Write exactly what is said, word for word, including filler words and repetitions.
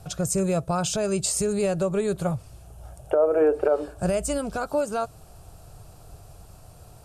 Silvija Pašajlić. Silvija, dobro jutro. Dobro jutro. Reci nam kako je zdravstveno